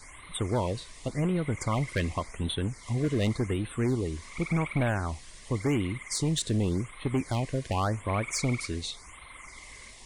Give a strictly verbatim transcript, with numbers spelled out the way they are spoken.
It was, at any other time, friend Hopkinson, I would lend to thee freely, but not now, for thee, seems to me, to be out of thy right senses.